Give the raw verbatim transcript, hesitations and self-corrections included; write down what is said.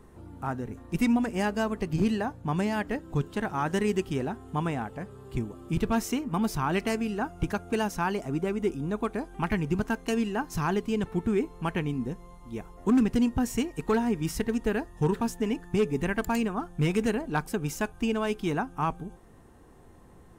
ආදරේ. ඉතින් මම එයා ගාවට ගිහිල්ලා මම යාට කොච්චර ආදරේද කියලා මම යාට කිව්වා. ඊට පස්සේ මම සාලෙට ඇවිල්ලා ටිකක් වෙලා සාලේ ඇවිද ඇවිද ඉන්නකොට මට නිදිමතක් ඇවිල්ලා සාලේ තියෙන පුටුවේ මට නිින්ද ගියා. ඔන්න මෙතනින් පස්සේ එකොළහයි විස්සට විතර හොරු පස් දෙනෙක් මේ ගෙදරට පයින්නවා. මේ ගෙදර ලක්ෂ විස්සක් තියෙනවයි කියලා ආපු